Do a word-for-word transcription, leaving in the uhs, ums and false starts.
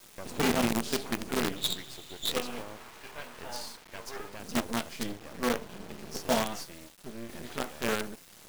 That's three hundred fifty degrees. So it depends on the room. Actually, right, fire to the exact area.